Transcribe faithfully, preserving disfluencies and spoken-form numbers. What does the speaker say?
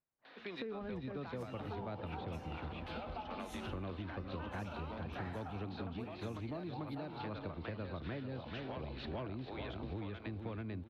Quindi, Quindi tots heu participat amb la seva funció. Són els inspectors gadgets, els xongocs encongits, els dimonis maquillats, les capucetes vermelles, els guolis, que avui es confonen entre